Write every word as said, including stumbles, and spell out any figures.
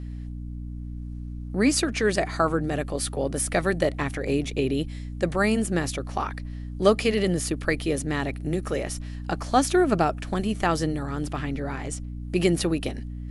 Researchers at Harvard Medical School discovered that after age eighty, the brain's master clock, located in the suprachiasmatic nucleus, a cluster of about twenty thousand neurons behind your eyes, begins to weaken.